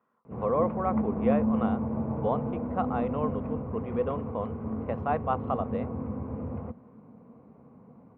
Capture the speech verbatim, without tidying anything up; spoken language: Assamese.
ঘৰৰ পৰা কঢ়িয়াই অনা বন শিক্ষা আইনৰ নতুন প্ৰতিবেদনখন হেঁচাই পাঠশালাতে